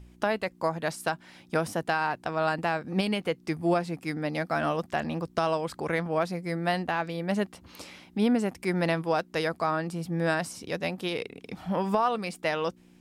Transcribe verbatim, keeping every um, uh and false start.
taitekohdassa, jossa tämä tavallaan tämä menetetty vuosikymmen, joka on ollut tämän niin kuin talouskurin vuosikymmen, tämä viimeiset, viimeiset kymmenen vuotta, joka on siis myös jotenkin valmistellut